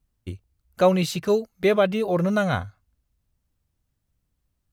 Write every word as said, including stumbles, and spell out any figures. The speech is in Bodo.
गावनि सिखौ बेबादि अरनो नाङा।